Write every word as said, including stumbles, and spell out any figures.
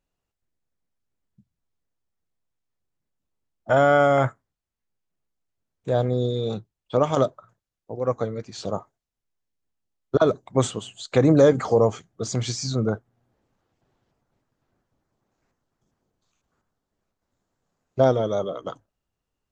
آه يعني بصراحة لا، هو بره قائمتي الصراحة. لا لا، بص بص بص، كريم لعيب خرافي بس مش السيزون ده. لا لا لا لا لا.